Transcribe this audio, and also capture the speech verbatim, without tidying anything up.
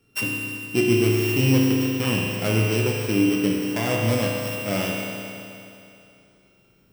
It was a seamless experience. I was able to, within five minutes, uh,